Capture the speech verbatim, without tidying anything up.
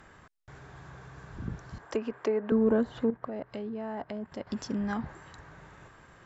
ты ты дура сука я это иди нахуй